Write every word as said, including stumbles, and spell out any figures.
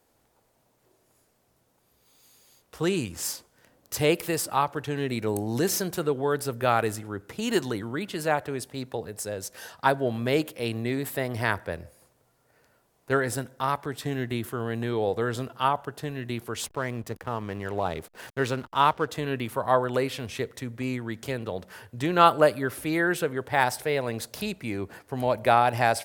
Please take this opportunity to listen to the words of God as he repeatedly reaches out to his people and says, I will make a new thing happen. There is an opportunity for renewal. There is an opportunity for spring to come in your life. There's an opportunity for our relationship to be rekindled. Do not let your fears of your past failings keep you from what God has